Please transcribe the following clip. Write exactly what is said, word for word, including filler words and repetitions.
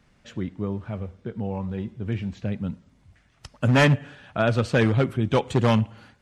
Next week we'll have a bit more on the, the vision statement. And then, uh, as I say, we'll hopefully adopt it on